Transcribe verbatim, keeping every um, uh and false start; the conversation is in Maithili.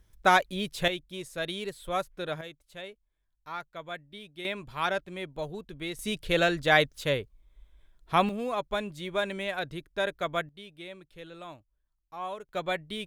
तऽ ई छै कि शरीर स्वस्थ रहैत छै आ कबड्डी गेम भारतमे बहुत बेसी खेलल जाइत छै। हमहुँ अपन जीवनमे अधिकतर कबड्डी गेम खेललहुँ आओर कबड्डी